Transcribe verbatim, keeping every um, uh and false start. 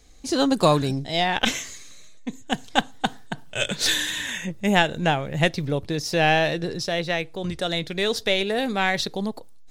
Is er dan de koning? Ja. Ja, nou, Hattie Blok. Dus uh, zij, zij kon niet alleen toneel spelen, maar ze kon ook